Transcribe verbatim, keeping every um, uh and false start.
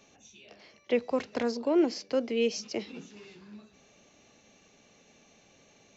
рекорд разгона сто двести